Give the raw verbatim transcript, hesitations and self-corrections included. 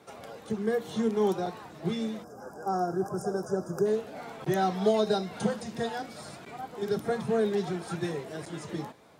To make you know that we are represented here today, there are more than twenty Kenyans in the French Foreign Legion today as we speak.